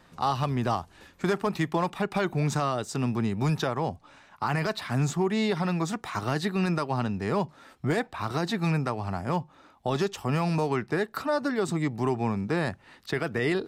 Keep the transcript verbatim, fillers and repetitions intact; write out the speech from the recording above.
아합니다. 휴대폰 뒷번호 팔팔공사 쓰는 분이 문자로 아내가 잔소리하는 것을 바가지 긁는다고 하는데요. 왜 바가지 긁는다고 하나요? 어제 저녁 먹을 때 큰아들 녀석이 물어보는데 제가 내일